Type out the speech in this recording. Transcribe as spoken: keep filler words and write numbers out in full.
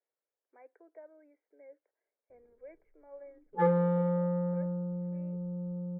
Michael W. Smith and Rich Mullins were the first free